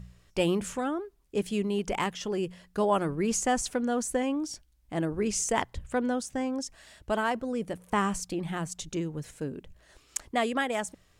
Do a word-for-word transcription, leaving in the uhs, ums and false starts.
abstained from, if you need to actually go on a recess from those things and a reset from those things. But I believe that fasting has to do with food. Now, you might ask,